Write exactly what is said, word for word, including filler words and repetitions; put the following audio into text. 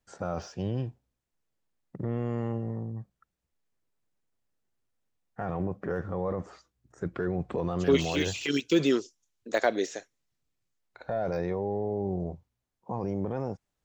Assim. Hum, caramba, pior que agora você perguntou na Fugiu memória. esse filme tudinho da cabeça. Cara, eu. Ó, lembrando